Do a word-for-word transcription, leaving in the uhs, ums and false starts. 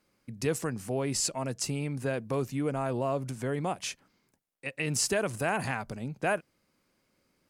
different voice on a team that both you and I loved very much. I- instead of that happening, that